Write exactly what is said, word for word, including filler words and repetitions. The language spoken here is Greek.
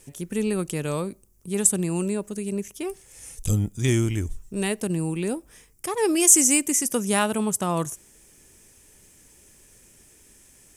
Εκεί πριν λίγο καιρό, γύρω στον Ιούνιο, οπότε γεννήθηκε. Τον δύο Ιουλίου. Ναι, τον Ιούλιο. Κάναμε μία συζήτηση στο διάδρομο στα Όρθ.